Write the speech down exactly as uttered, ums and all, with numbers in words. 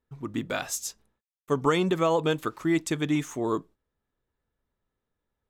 would be best. For brain development, for creativity, for